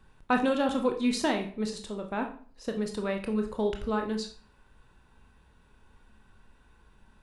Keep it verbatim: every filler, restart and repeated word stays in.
"I've no doubt of what you say, Missus Tulliver," said Mister Wakem with cold politeness.